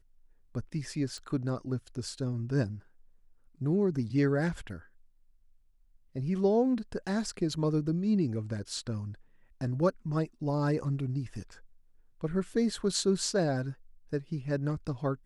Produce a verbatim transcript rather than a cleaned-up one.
But Theseus could not lift the stone then, nor the year after. And he longed to ask his mother the meaning of that stone, and what might lie underneath it. But her face was so sad that he had not the heart